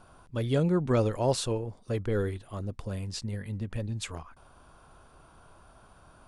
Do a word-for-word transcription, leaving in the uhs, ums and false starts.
My younger brother also lay buried on the plains near Independence Rock.